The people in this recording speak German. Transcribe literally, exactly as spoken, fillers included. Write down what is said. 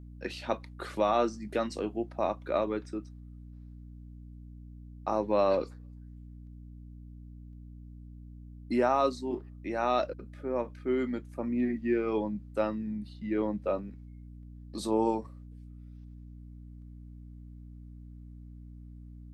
Ich habe quasi ganz Europa abgearbeitet. Aber ja, so, ja, peu à peu mit Familie und dann hier und dann so.